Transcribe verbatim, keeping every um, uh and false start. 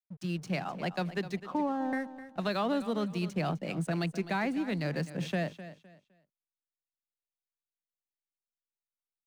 detail, like of the decor, of like all those little detail things. I'm like, do guys even notice the shit?